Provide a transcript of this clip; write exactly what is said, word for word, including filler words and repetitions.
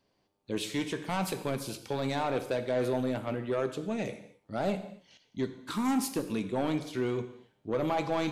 There's future consequences pulling out if that guy's only one hundred yards away, right? You're constantly going through, what am I going